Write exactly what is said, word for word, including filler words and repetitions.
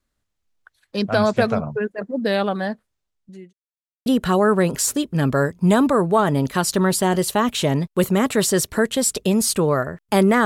Ah, não Então, eu esquenta pego não. o exemplo dela, né? De J D Power ranks Sleep Number number one in customer satisfaction with mattresses purchased in-store. And now